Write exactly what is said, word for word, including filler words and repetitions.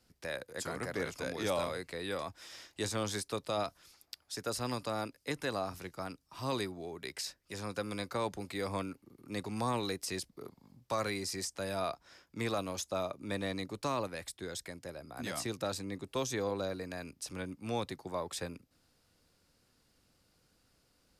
ekan kerran, jos muistaa joo. oikein. Joo. Ja se on siis tota, sitä sanotaan Etelä-Afrikan Hollywoodiksi. Ja se on tämmöinen kaupunki, johon niin kuin mallit siis Pariisista ja Milanosta menee niin kuin talveksi työskentelemään. Et siltä on niin kuin tosi oleellinen semmoinen muotikuvauksen